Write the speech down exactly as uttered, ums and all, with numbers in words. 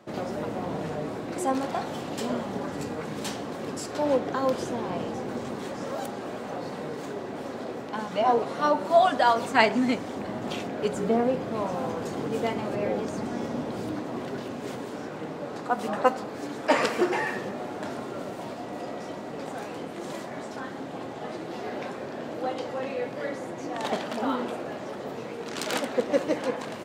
Kasama ta? It's cold outside. Ah, how, how cold outside? It's very cold. You're gonna wear this one. Kabigat. What, what are your first uh, thoughts?